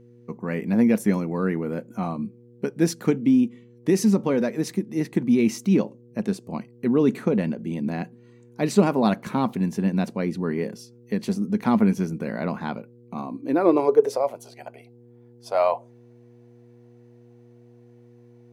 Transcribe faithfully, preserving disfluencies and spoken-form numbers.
so great. And I think that's the only worry with it. Um, but this could be, this is a player that, this could, this could be a steal at this point. It really could end up being that. I just don't have a lot of confidence in it, and that's why he's where he is. It's just, the confidence isn't there. I don't have it. Um, and I don't know how good this offense is going to be. So